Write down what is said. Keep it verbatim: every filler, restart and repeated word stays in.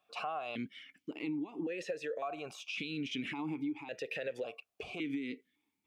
time. In what ways has your audience changed, and how have you had to kind of like pivot